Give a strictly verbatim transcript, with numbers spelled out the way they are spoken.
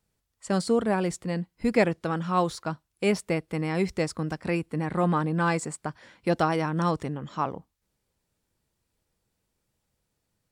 Se on surrealistinen, hykerryttävän hauska, esteettinen ja yhteiskuntakriittinen romaani naisesta, jota ajaa nautinnon halu.